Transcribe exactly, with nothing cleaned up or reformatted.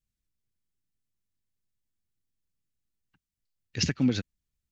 Esta conversación